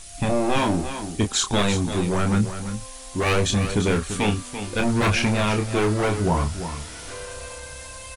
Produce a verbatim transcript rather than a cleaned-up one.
"Hello!" exclaimed the women, rising to their feet and rushing out of their wigwam.